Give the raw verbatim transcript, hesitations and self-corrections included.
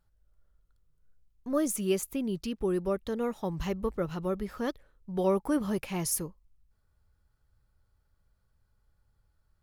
মই G S T নীতি পৰিৱৰ্তনৰ সম্ভাৱ্য প্ৰভাৱৰ বিষয়ত বৰকৈ ভয় খাই আছোঁ।